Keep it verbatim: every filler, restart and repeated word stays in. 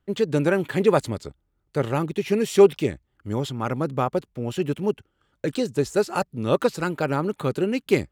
أمۍ چھےٚ دٔنٛدرن کھنٛجہ وژھمژٕ تہٕ رنٛگ تہ چھُنہٕ سیوٚد کینٛہہ۔ مےٚ اوس مرمت باپت پونٛسہٕ دیُتمت، أکس دٔسِلس اتھ ناقص رنگ کرناونہٕ خٲطرٕ نہٕ کینٛہہ!